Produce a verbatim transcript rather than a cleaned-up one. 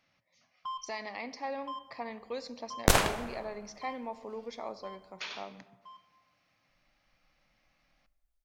Seine Einteilung kann in Größenklassen erfolgen, die allerdings keine morphologische Aussagekraft haben.